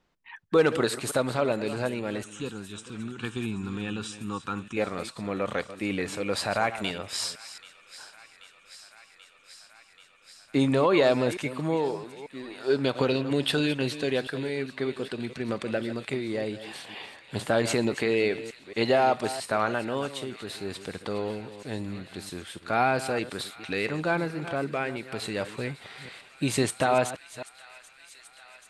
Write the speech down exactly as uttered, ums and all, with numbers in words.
Bueno, pero es que estamos hablando de los animales tiernos. Yo estoy refiriéndome a los no tan tiernos como los reptiles o los arácnidos. Y no, y además que como eh, me acuerdo mucho de una historia que me, que me contó mi prima, pues la misma que vi ahí. Me estaba diciendo que ella pues estaba en la noche y pues se despertó en pues, su su casa y pues le dieron ganas de entrar al baño y pues ella fue y se estaba